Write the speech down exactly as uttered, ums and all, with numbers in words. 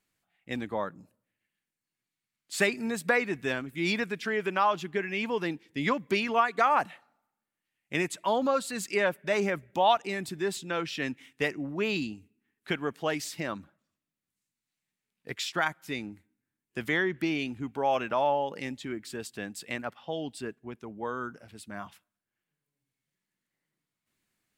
in the garden. Satan has baited them. If you eat of the tree of the knowledge of good and evil, then, then you'll be like God. And it's almost as if they have bought into this notion that we could replace him, extracting the very being who brought it all into existence and upholds it with the word of his mouth.